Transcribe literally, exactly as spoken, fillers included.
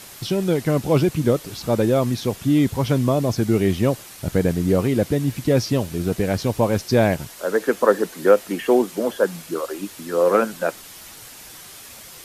Ce n'est qu'un projet pilote sera d'ailleurs mis sur pied prochainement dans ces deux régions afin d'améliorer la planification des opérations forestières. Avec le projet pilote, les choses vont s'améliorer. Il y aura une